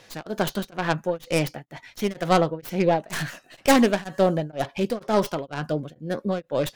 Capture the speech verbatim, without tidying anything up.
Otetaan tuosta vähän pois eestä, että siinä valokuvissa hyvältä. Käänny vähän tonne, no ja hei tuolla taustalla on vähän tommoset, noin pois.